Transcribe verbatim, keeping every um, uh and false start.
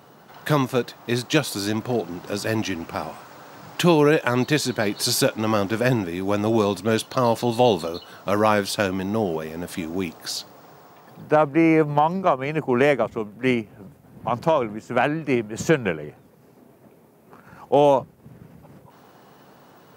Comfort is just as important as engine power. Tourer anticipates a certain amount of envy when the world's most powerful Volvo arrives home in Norway in a few weeks. Det blir mange av mine kolleger som blir antageligvis veldig misunnelige. Og